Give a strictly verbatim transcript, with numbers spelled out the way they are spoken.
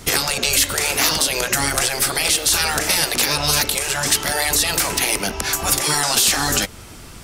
L E D screen housing the driver's information center and Cadillac user experience infotainment with wireless charging.